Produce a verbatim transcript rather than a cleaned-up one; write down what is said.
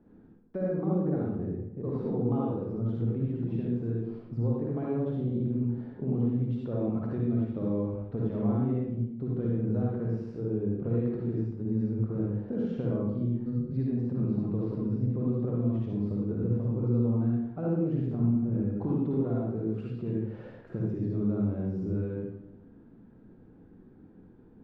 Te małe granty, jako słowo małe, to znaczy do pięciu tysięcy złotych, mają właśnie im umożliwić tą aktywność, to, to działanie i tutaj ten zakres projektów jest niezwykle też szeroki. Z jednej strony są to osoby z niepełnosprawnością, osoby defaworyzowane, ale również jest tam kultura, te wszystkie kwestie związane z